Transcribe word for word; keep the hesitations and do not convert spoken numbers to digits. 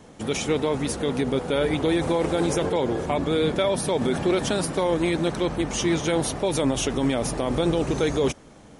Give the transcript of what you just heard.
do środowisk L G B T i do jego organizatorów, aby te osoby, które często niejednokrotnie przyjeżdżają spoza naszego miasta, będą tutaj gośćmi.